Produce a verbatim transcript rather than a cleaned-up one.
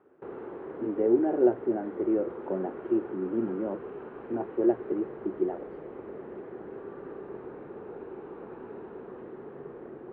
De una relación anterior con la actriz Mili Muñoz nació la actriz Vicky Lagos.